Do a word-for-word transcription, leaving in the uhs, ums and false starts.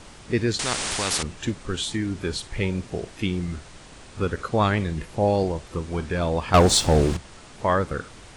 It is not pleasant to pursue this painful theme, the decline and fall of the Waddell household, farther.